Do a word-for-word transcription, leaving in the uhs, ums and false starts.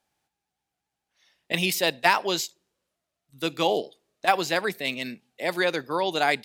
And he said that was the goal. That was everything. And every other girl that I